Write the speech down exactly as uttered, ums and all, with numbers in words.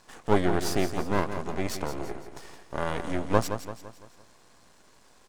before you receive the mark of the beast on you. Uh, you must